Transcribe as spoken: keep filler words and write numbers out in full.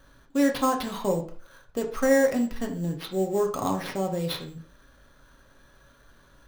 We are taught to hope that prayer and penitence will work our salvation.